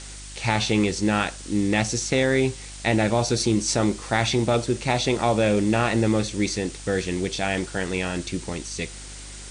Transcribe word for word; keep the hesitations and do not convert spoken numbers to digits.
caching is not necessary, and I've also seen some crashing bugs with caching, although not in the most recent version, which I am currently on two point six.